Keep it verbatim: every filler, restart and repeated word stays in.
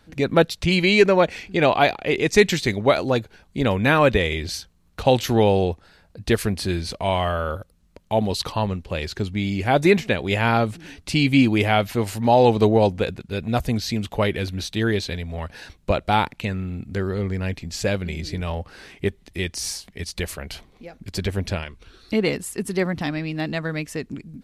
get much T V in the way. You know, I it's interesting. What, like, you know, nowadays, cultural differences are almost commonplace because we have the internet, we have T V, we have from all over the world that, that nothing seems quite as mysterious anymore. But back in the early nineteen seventies, you know, it it's it's different. Yep. It's a different time. It is. It's a different time. I mean, that never makes it